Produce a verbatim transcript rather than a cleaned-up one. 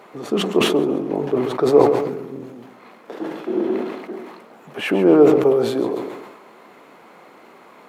Слышал то, что он там сказал? Почему меня это поразило?